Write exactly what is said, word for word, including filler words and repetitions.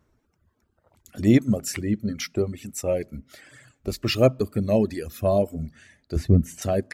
Leben als Leben in stürmischen Zeiten. Das beschreibt doch genau die Erfahrung, dass wir uns Zeit